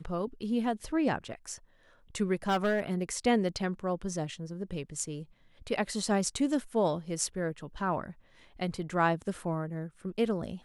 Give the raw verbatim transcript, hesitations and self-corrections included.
Pope, he had three objects: to recover and extend the temporal possessions of the papacy, to exercise to the full his spiritual power, and to drive the foreigner from Italy.